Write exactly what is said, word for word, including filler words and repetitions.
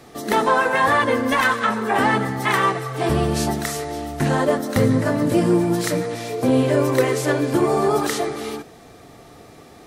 Now I'm running out, I'm running out of patience. Caught up in confusion, need a resolution.